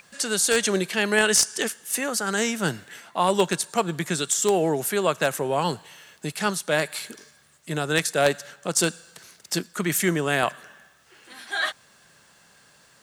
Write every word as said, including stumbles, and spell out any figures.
To the surgeon when he came around, it's, it feels uneven. Oh, look, it's probably because it's sore or will feel like that for a while. And he comes back, you know, the next day, it's a, it could be a few mil out.